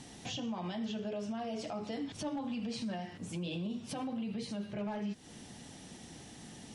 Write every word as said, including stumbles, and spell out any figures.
moment, żeby rozmawiać o tym, co moglibyśmy zmienić, co moglibyśmy wprowadzić